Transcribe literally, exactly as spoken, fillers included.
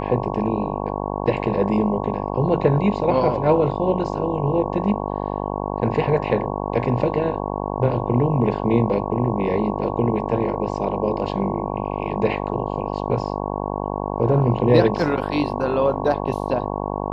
حته الضحك القديم وكده. هما كان ليه بصراحه في اه الاول خالص، اول ما هو ابتدي كان في حاجات حلوه، لكن فجاه بقى كلهم رخمين، بقى كله بيعيد، بقى كله بيتريق بس على بعض عشان ضحك وخلاص بس. فده اللي مخليها الضحك يبس. الرخيص ده اللي هو الضحك السهل.